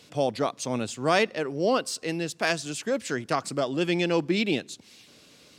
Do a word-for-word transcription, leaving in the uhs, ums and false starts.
Paul drops on us right at once in this passage of Scripture. He talks about living in obedience.